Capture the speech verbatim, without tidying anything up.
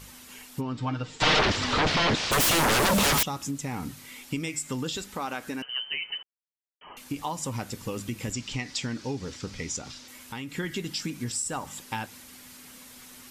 who owns one of the finest shops in town. He makes delicious product and he also had to close because he can't turn over for Pesach. I encourage you to treat yourself at